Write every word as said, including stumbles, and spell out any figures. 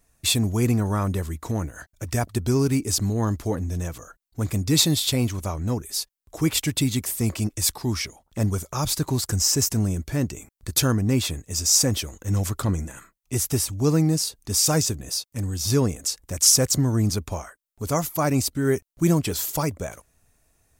waiting around every corner, adaptability is more important than ever. When conditions change without notice, quick strategic thinking is crucial. And with obstacles consistently impending, determination is essential in overcoming them. It's this willingness, decisiveness, and resilience that sets Marines apart. With our fighting spirit, we don't just fight battles.